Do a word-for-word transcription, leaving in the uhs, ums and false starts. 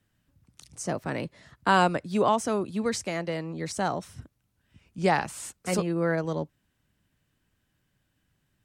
It's so funny. Um, you also, you were scanned in yourself. Yes. And so, you were a little